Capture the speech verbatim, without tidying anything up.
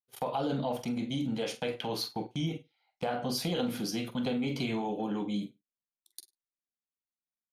vor allem auf den Gebieten der Spektroskopie, der Atmosphärenphysik und der Meteorologie.